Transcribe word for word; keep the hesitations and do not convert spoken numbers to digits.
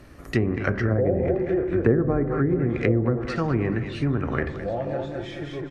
a Dragonade, thereby creating a reptilian humanoid.